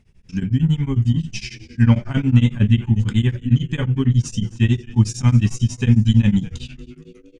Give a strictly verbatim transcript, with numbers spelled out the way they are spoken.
de Bunimović l'ont amené à découvrir l'hyperbolicité au sein des systèmes dynamiques.